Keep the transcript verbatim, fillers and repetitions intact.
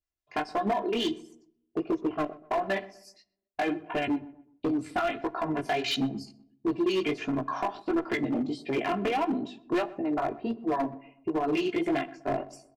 Last but not least, because we have honest, open, insightful conversations with leaders from across the recruitment industry and beyond. We often invite people on who are leaders and experts